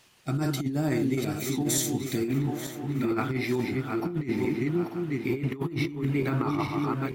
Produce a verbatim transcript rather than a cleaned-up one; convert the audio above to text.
Amatilla est né à France-Fontaine, dans la région du Condé, et est d'origine damara.